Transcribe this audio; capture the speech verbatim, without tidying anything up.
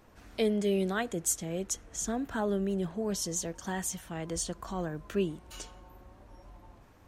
In the United States, some Palomino horses are classified as a color breed.